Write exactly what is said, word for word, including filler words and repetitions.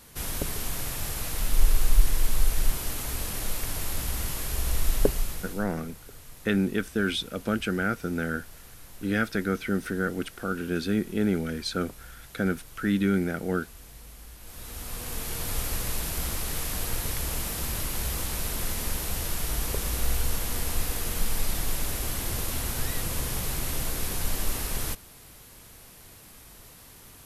Wrong. And if there's a bunch of math in there, you have to go through and figure out which part it is anyway, so kind of pre-doing that work.